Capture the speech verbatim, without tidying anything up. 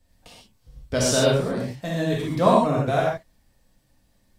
Best set of three. And if we don't run it back,